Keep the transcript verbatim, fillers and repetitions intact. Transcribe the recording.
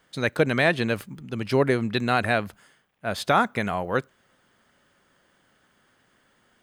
And I couldn't imagine if the majority of them did not have uh, stock in Allworth.